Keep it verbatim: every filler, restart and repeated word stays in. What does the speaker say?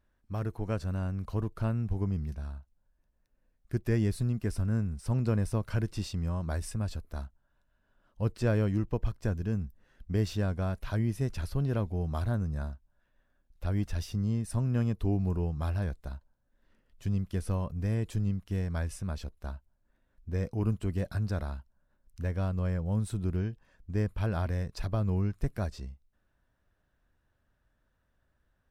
마르코가 전한 거룩한 복음입니다. 그때 예수님께서는 성전에서 가르치시며 말씀하셨다. 어찌하여 율법학자들은 메시아가 다윗의 자손이라고 말하느냐? 다윗 자신이 성령의 도움으로 말하였다. 주님께서 내 주님께 말씀하셨다. 내 오른쪽에 앉아라. 내가 너의 원수들을 내 발 아래 잡아놓을 때까지.